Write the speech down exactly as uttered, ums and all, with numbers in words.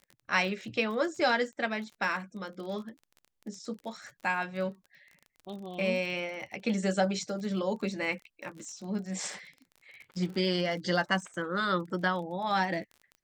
Aí fiquei onze horas de trabalho de parto, uma dor insuportável. Uhum. É, aqueles exames todos loucos, né? Absurdos, de ver a dilatação toda hora.